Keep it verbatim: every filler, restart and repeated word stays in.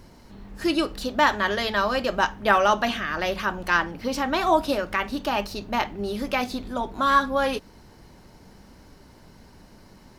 คือหยุดคิดแบบนั้นเลยนะเว้ยเดี๋ยวแบบเดี๋ยวเราไปหาอะไรทำกันคือฉันไม่โอเคกับการที่แกคิดแบบนี้คือแกคิดลบมากเว้ย